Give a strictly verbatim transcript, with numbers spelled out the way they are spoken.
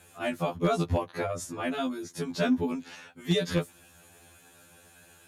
Einfach Börse Podcast. Mein Name ist Tim Tempo und wir treffen